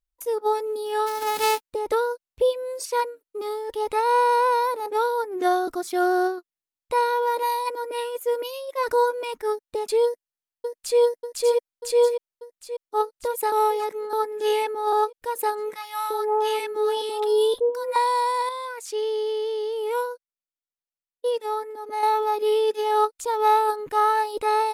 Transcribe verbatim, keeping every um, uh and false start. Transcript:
수원이어때도 빔산抜けたらのどこしょ俵のネズミがごめくってチュチュチュチュチュおっとさおやんおんでもおっかさんがよんでもいいくなしよ井戸の周りでお茶碗かいて